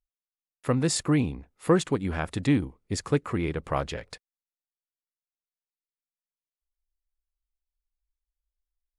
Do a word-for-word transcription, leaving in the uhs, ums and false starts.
From this screen, first what you have to do is click Create a Project.